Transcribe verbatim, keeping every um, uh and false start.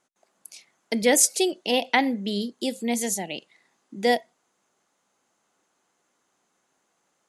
adjusting A and B if necessary. The